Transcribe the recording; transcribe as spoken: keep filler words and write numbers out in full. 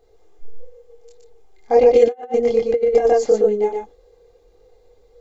оригинальный клип танцуй меня